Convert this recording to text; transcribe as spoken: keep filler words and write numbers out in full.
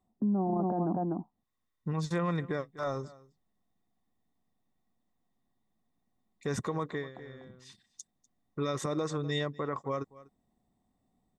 No, acá No, acá no. no. No se llaman Olimpiadas, que es como que las salas se unían para jugar.